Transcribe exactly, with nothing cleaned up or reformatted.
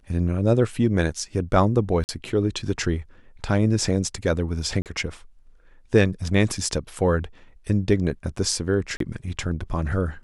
and in another few minutes he had bound the boy securely to the tree, tying his hands together with his handkerchief. Then, as Nancy stepped forward, indignant at this severe treatment, he turned upon her.